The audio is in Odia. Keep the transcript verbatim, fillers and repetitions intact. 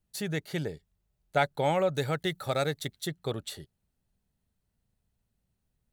ଆସି ଦେଖିଲେ, ତା କଅଁଳ ଦେହଟି ଖରାରେ ଚିକ୍‌ଚିକ୍ କରୁଛି ।